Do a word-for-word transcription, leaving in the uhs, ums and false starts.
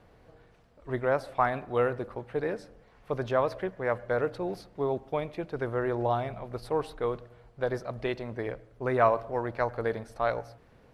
regress, find where the culprit is. For the JavaScript, we have better tools. We will point you to the very line of the source code that is updating the layout or recalculating styles.